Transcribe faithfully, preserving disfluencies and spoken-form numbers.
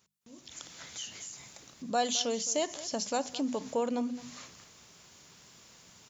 большой сет со сладким попкорном